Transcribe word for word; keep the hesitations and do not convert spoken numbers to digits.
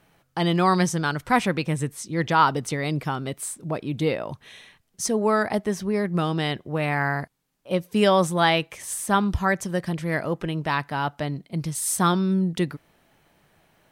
an enormous amount of pressure because it's your job, it's your income, it's what you do. So we're at this weird moment where it feels like some parts of the country are opening back up and, and to some degree